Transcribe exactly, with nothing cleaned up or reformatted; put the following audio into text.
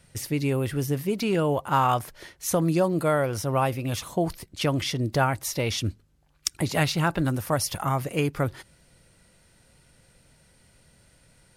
This video, it was a video of some young girls arriving at Howth Junction Dart Station. It actually happened on the first of April.